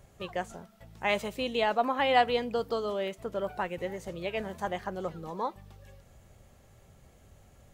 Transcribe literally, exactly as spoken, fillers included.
mi casa. A ver, Cecilia, vamos a ir abriendo todo esto, todos los paquetes de semilla que nos están dejando los gnomos.